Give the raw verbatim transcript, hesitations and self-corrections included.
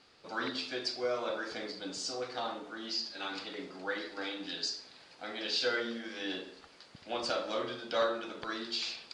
Breech fits well, everything's been silicone greased, and I'm hitting great ranges. I'm going to show you that once I've loaded the dart into the breech,